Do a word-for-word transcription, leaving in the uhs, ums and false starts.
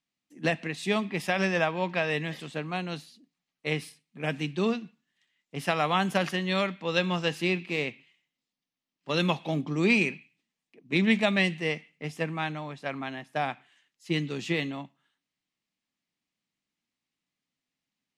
la expresión que sale de la boca de nuestros hermanos es gratitud, es alabanza al Señor. Podemos decir que, podemos concluir que bíblicamente este hermano o esta hermana está siendo lleno